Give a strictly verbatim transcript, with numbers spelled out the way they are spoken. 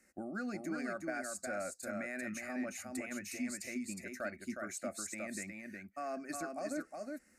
We're really We're doing, really our, doing best our best to, to manage, to manage how much how damage, damage she's taking to try to keep her stuff standing. standing. Um, is there um, other... Is there other